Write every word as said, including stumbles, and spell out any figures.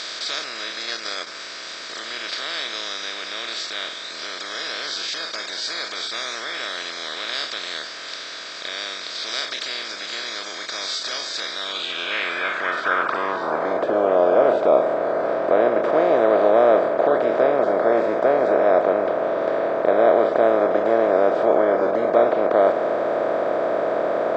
Suddenly be in the Bermuda Triangle, and they would notice that the, the radar, there's a ship, I can see it, but it's not on the radar anymore. What happened here? And so that became the beginning of what we call stealth technology today, the F one seventeens and the B two and all the other stuff. But in between, there was a lot of quirky things and crazy things that happened, and that was kind of the beginning, and that's what we have the debunking process.